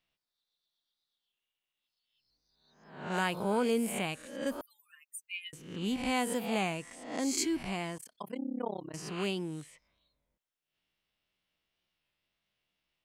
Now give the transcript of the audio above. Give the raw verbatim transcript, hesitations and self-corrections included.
Like all insects, the thorax bears three pairs of legs and two pairs of enormous wings.